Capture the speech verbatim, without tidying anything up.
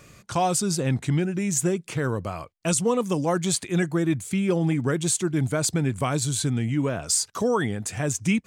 causes, and communities they care about. As one of the largest integrated fee-only registered investment advisors in the U S, Corient has deep